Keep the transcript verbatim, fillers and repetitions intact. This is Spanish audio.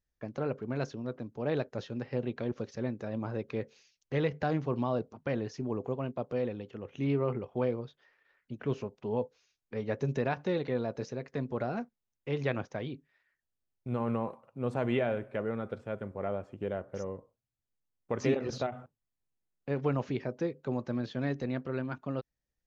entre la primera y la segunda temporada, y la actuación de Henry Cavill fue excelente, además de que él estaba informado del papel, él se involucró con el papel, él leyó los libros, los juegos, incluso tuvo, eh, ya te enteraste de que en la tercera temporada él ya no está ahí. No, no, no sabía que había una tercera temporada siquiera, pero ¿por qué Sí, ya no es, está? eh, bueno, fíjate, como te mencioné, él tenía problemas con los